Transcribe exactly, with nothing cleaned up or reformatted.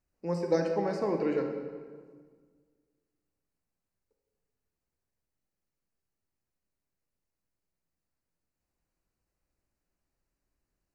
Uma cidade começa a outra já.